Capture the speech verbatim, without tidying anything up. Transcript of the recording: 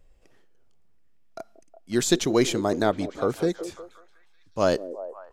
your situation might not be perfect, but